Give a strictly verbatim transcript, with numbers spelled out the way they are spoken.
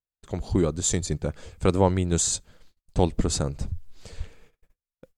kom sju, det syns inte för att det var minus tolv procent.